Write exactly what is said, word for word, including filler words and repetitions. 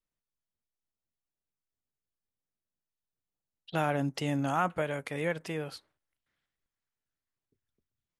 Claro, entiendo. Ah, pero qué divertidos.